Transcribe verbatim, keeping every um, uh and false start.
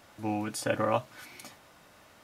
et cetera.